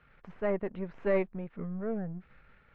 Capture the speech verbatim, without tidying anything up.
to say that you've saved me from ruin.